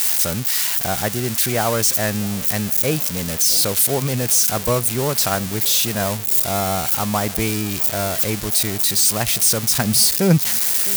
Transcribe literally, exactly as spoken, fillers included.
Uh, I did in three hours and, and eight minutes, so four minutes above your time, which, you know, uh, I might be uh, able to, to slash it sometime soon.